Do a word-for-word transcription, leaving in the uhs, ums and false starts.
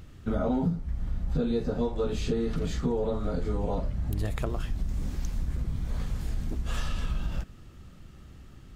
المعروف فليتفضل الشيخ مشكورا مأجورا. جزاك الله خير.